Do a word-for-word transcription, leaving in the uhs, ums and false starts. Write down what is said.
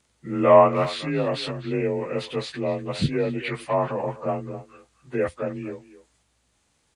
La Nacia Asembleo estas la nacia leĝofara organo de Afganio.